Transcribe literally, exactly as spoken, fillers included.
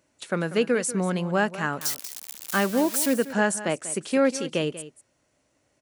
from a vigorous morning workout. I walk through the Perspex security gates